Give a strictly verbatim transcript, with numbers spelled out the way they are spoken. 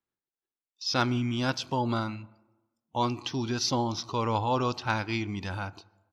صمیمیت با من آن توده سانسکاراها را تغییر می دهد.